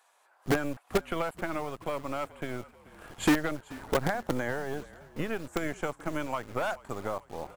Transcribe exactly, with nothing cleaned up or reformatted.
Then put your left hand over the club enough to, see you're going to, what happened there is you didn't feel yourself come in like that to the golf ball.